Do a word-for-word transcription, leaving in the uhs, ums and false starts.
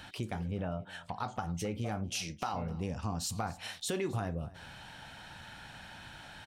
去讲迄个吼啊办这去他们举报了对吼失败，所以你有看无？